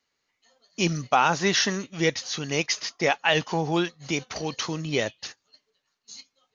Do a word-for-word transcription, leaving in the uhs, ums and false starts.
Im Basischen wird zunächst der Alkohol deprotoniert.